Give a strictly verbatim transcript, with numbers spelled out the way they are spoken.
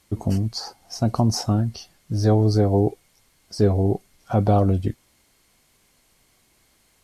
Lecomte, cinquante-cinq, zéro zéro zéro à Bar-le-Duc